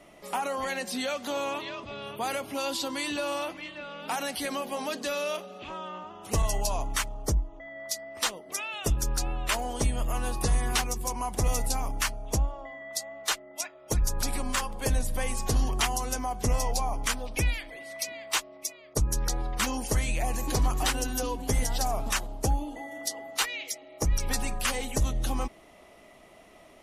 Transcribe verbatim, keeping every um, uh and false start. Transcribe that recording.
I done ran into your girl. Why the plug show me love? I done came up on my dub. Plug walk. Plug. I don't even understand how the fuck my plug talk. Pick him up in a space coupe. I don't let my plug walk. New freak had to come out on a little bitch off. fifty K, you could come and